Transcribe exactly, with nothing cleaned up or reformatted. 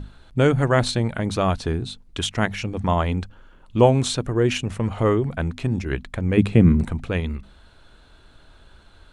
No harassing anxieties, distraction of mind, long separation from home and kindred can make him complain.